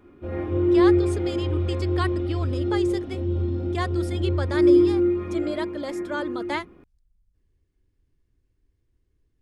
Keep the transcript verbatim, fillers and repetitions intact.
क्या तुस मेरी रुट्टी च घट्ट घ्यो नेईं पाई सकदे? क्या तुसें गी पता नेईं ऐ जे मेरा कोलेस्ट्रॉल मता ऐ?